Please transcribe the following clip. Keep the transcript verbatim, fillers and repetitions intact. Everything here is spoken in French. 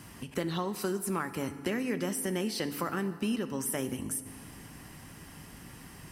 Then Whole Foods Market. They're your destination for unbeatable savings.